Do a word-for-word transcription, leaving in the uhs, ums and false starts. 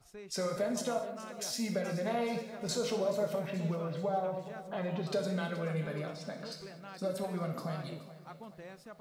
So if n stop C better than A, the social welfare function will as well, and it just doesn't matter what anybody else thinks. So that's what we want to claim.